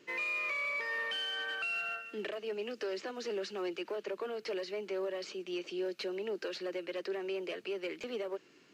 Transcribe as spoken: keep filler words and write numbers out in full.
Radio Minuto, estamos en los noventa y cuatro coma ocho, las veinte horas y dieciocho minutos. La temperatura ambiente al pie del Tibidabo.